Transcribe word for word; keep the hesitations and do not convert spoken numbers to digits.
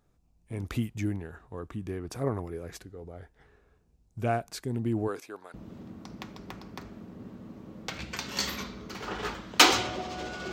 and Pete Junior or Pete Davidson. I don't know what he likes to go by. That's going to be worth your money.